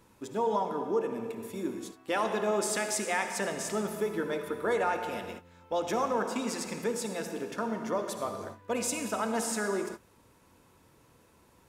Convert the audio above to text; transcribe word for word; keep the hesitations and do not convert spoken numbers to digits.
was no longer wooden and confused. Gal Gadot's sexy accent and slim figure make for great eye candy, while Joan Ortiz is convincing as the determined drug smuggler, but he seems to unnecessarily